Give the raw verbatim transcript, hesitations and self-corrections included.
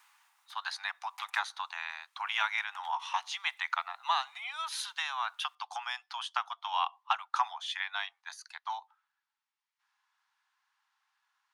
そうですね、ポッドキャストで取り上げるのは初めてかな。まあニュースではちょっとコメントしたことはあるかもしれないんですけど、